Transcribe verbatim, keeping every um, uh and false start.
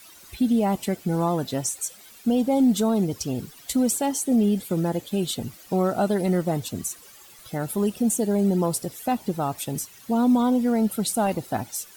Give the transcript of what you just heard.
Pediatric neurologists may then join the team to assess the need for medication or other interventions, carefully considering the most effective options while monitoring for side effects